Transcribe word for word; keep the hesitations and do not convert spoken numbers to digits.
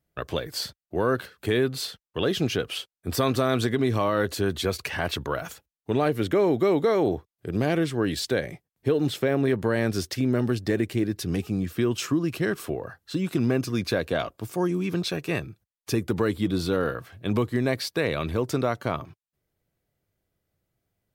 our plates. Work, kids, relationships. And sometimes it can be hard to just catch a breath. When life is go, go, go, it matters where you stay. Hilton's family of brands is team members dedicated to making you feel truly cared for, so you can mentally check out before you even check in. Take the break you deserve and book your next stay on Hilton dot com.